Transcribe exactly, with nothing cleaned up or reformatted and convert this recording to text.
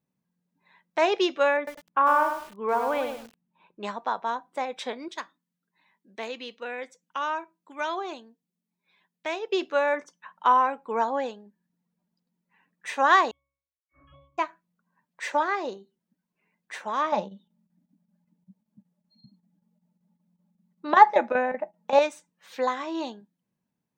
Baby birds are growing. 鸟宝宝在成长。Baby birds are growing. Baby birds are growing. Try. Try. Try. Mother bird is flying.